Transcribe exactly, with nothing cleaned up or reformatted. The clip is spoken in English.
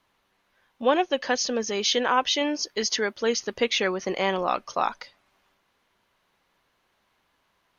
One of the customization options is to replace the picture with an analog clock.